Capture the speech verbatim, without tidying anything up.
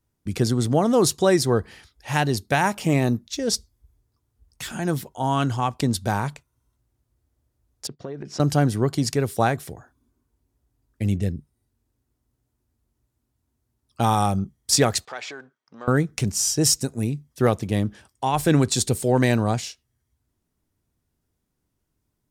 because it was one of those plays where had his backhand just kind of on Hopkins' back. It's a play that sometimes rookies get a flag for, and he didn't. Um, Seahawks pressured Murray consistently throughout the game, often with just a four-man rush.